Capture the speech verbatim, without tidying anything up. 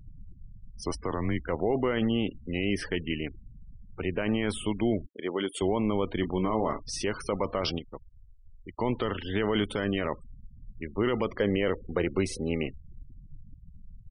со стороны кого бы они ни исходили. Предание суду революционного трибунала всех саботажников и контрреволюционеров и выработка мер борьбы с ними.